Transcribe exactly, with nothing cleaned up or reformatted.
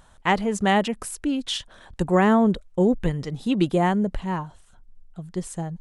At his magic speech, the ground opened and he began the path of descent.